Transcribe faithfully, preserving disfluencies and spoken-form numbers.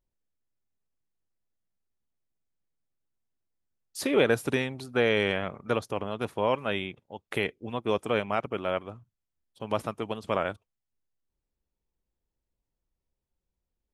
Sí, ver streams de, de los torneos de Fortnite o que uno que otro de Marvel, la verdad. Son bastante buenos para ver.